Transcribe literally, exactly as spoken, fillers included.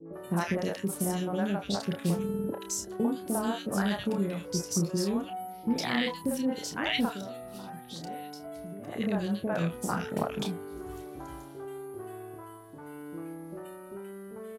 Tag der bisher im November stattgefunden hat und war zu einer Podiumsdiskussion, die eine ziemlich einfache Frage stellt: Wer übernimmt bei uns Verantwortung?